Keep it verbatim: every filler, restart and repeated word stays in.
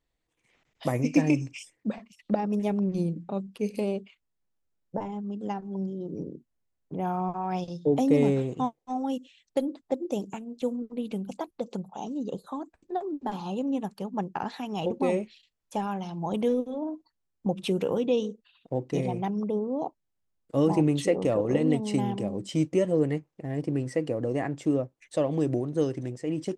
Bánh canh. Ba- ba mươi lăm nghìn, ok. Ba mươi lăm nghìn rồi. Ê, Ok. nhưng mà thôi, tính tính tiền ăn chung đi, đừng có tách ra từng khoản như vậy, khó tính lắm bà. Giống như là kiểu mình ở hai ngày đúng Ok. không, cho là mỗi đứa một triệu rưỡi đi, Ok. vậy là năm đứa Ừ thì một mình sẽ triệu kiểu rưỡi lên lịch nhân trình năm kiểu chi tiết hơn ấy. Đấy thì mình sẽ kiểu đầu tiên ăn trưa, sau đó mười bốn giờ thì mình sẽ đi check